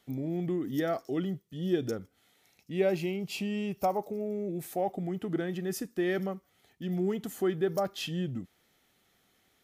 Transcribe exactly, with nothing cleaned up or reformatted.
Mundo e a Olimpíada. E a gente estava com o foco muito grande nesse tema e muito foi debatido.